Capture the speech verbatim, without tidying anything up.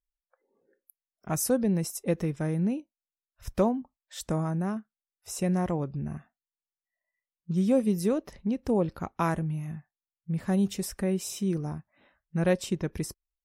Особенность этой войны в том, что она всенародна. Ее ведет не только армия, механическая сила, нарочито приспособленная